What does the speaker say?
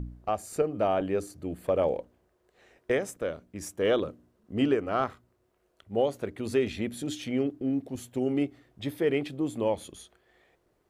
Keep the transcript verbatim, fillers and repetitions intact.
as sandálias do faraó. Esta estela milenar mostra que os egípcios tinham um costume diferente dos nossos.